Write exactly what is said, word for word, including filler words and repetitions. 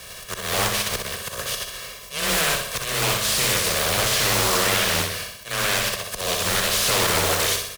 for March twenty-first. You may not have seen it, but I went to International Falls, Minnesota,